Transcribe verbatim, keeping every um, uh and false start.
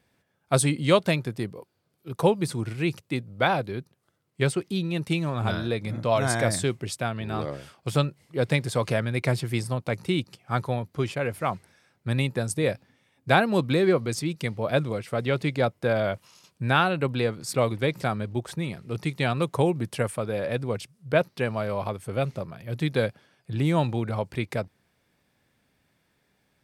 Alltså jag tänkte typ, Colby såg riktigt bad ut. Jag såg ingenting om den här Nej. legendariska Nej. superstamina. Nej. Och så jag tänkte så, okej, okay, men det kanske finns någon taktik. Han kommer pusha det fram. Men inte ens det. Däremot blev jag besviken på Edwards. För att jag tycker att eh, när det då blev slagutvecklaren med boxningen, då tyckte jag ändå Colby träffade Edwards bättre än vad jag hade förväntat mig. Jag tyckte Leon borde ha prickat